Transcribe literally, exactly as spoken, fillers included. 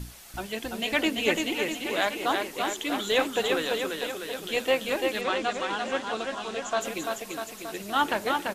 আমি যেটা নেগেটিভ দিয়েছি একদম এক্সট্রিম লেফট চলে যাবে গিয়ে দেখবে যে মাইনাস একশো বলে আছে কিনা যদি না থাকে